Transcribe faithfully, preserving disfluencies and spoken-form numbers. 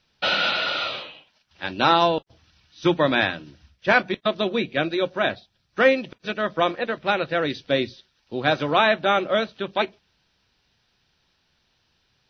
And now, Superman, champion of the weak and the oppressed, strange visitor from interplanetary space, who has arrived on Earth to fight